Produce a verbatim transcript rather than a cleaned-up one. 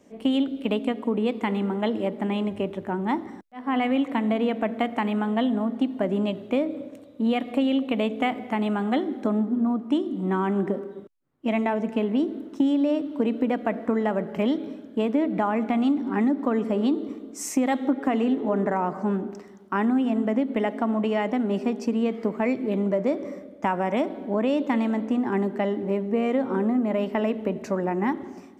கீழ் கிடைக்கக்கூடிய தனிமங்கள் எத்தனைன்னு கேட்டிருக்காங்க. உலக அளவில் கண்டறியப்பட்ட தனிமங்கள் நூற்றி பதினெட்டு, இயற்கையில் கிடைத்த தனிமங்கள் தொண்ணூற்றி நான்கு. இரண்டாவது கேள்வி, கீழே குறிப்பிடப்பட்டுள்ளவற்றில் எது டால்டனின் அணு கொள்கையின் சிறப்புகளில் ஒன்றாகும்? அணு என்பது பிளக்க முடியாத மிகச்சிறிய துகள் என்பது தவறு. ஒரே தனிமத்தின் அணுக்கள் வெவ்வேறு அணு நிறைகளை பெற்றுள்ளன.